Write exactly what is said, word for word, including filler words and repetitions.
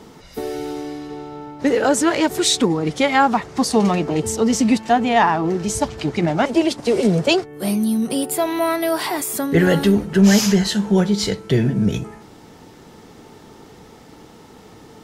Altså, jeg forstår ikke. Jeg har vært på så mange dates, og disse gutta, de, er jo, de snakker jo ikke med meg. De lytter jo ingenting. Ved du hvad, du, du må ikke være så hurtig til at dømme mænd.